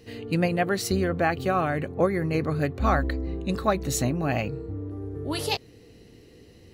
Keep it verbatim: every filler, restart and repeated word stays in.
You may never see your backyard or your neighborhood park in quite the same way. We can't